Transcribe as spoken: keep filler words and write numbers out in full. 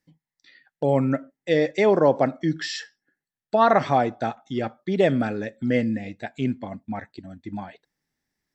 on Euroopan yksi parhaita ja pidemmälle menneitä inbound-markkinointimaita.